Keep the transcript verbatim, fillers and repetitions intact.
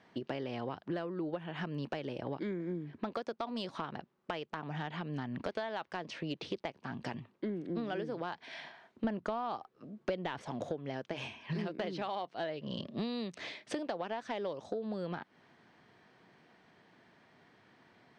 นี้ไปแล้วอะแล้วรู้วัฒนธรรมนี้ไปแล้วอะมันก็จะต้องมีความแบบไปตามวัฒนธรรมนั้นก็จะได้รับการ treat ที่แตกต่างกันเรารู้สึกว่ามันก็เป็นดาบสองคมแล้วแต่แล้วแต่ชอบอะไรอย่างงี้ซึ่งแต่ว่าถ้าใครโหลดคู่มือมา